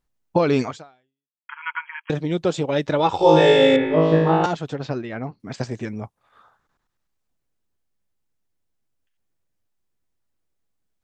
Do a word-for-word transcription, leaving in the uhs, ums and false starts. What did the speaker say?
Jolín, o sea, tres minutos, igual hay trabajo de dos semanas, ocho horas al día, ¿no? Me estás diciendo.